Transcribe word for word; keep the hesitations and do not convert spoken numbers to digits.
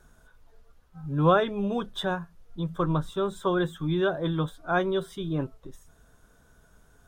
No hay mucha información sobre su vida en los años siguientes.